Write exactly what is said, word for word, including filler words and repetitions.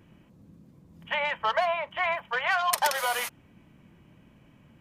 Cheese for me, cheese for you, everybody.